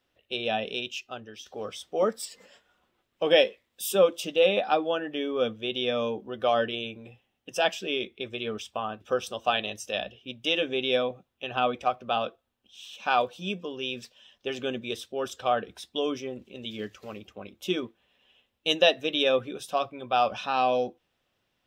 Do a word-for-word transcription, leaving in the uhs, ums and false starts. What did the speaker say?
A I H underscore sports. Okay, so today I want to do a video regarding, it's actually a video response, Personal Finance Dad. He did a video and how he talked about how he believes there's going to be a sports card explosion in the year twenty twenty-two. In that video, he was talking about how